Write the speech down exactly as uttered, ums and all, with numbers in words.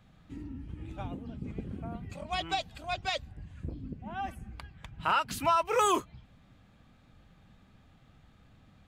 Keruat bet, keruat bet. Haks ma bro.